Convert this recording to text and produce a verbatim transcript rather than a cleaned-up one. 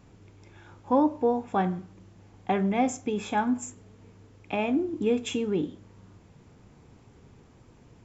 Ho Poh Fun Ernest P Shanks and Yeh Chi Wei